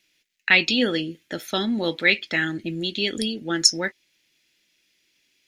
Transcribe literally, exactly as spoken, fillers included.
Ideally, the foam will break down immediately once work.